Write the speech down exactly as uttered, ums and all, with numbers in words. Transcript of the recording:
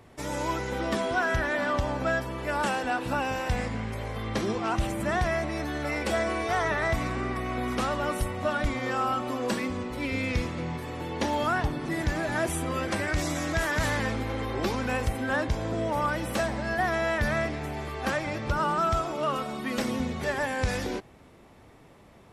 وببكي على حالي واحزاني اللي جايه خلاص ضيعته من ايدي وقت القسوه كمان ونازله دموعي سهلاني هيتعوض بمين تاني.